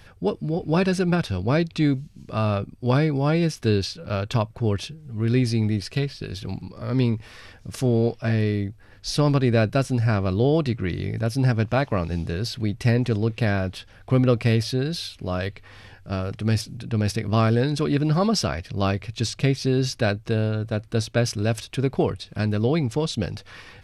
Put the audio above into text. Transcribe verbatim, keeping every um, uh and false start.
What, what? Why does it matter? Why do? Uh, why? Why is this uh, top court releasing these cases? I mean, for a somebody that doesn't have a law degree, doesn't have a background in this, we tend to look at criminal cases like uh, domestic domestic violence or even homicide, like just cases that uh, that that's best left to the court and the law enforcement.